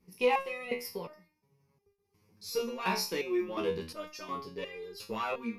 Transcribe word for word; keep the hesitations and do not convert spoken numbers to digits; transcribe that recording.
Let's get out there and explore. So the last thing we wanted to touch on today is why we